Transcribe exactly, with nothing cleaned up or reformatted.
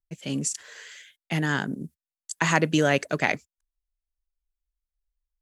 things. And um, I had to be like, okay,